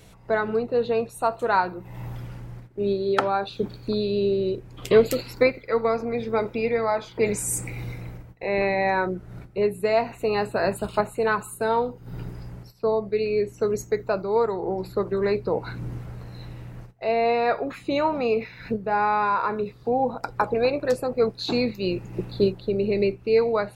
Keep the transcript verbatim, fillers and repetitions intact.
para muita gente saturado. E eu acho que... Eu sou suspeita, eu gosto muito de vampiro, eu acho que eles é, exercem essa, essa fascinação sobre, sobre o espectador ou, ou sobre o leitor. É, o filme da Amirpur, a primeira impressão que eu tive, que, que me remeteu a